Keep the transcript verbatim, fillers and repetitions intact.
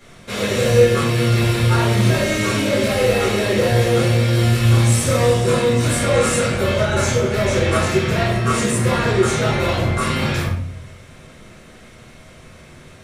Wszystko już dawno